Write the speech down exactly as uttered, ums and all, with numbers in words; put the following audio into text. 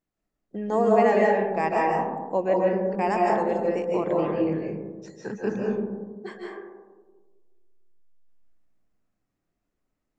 No volver a ver tu cara o ver tu cara pero verte horrible.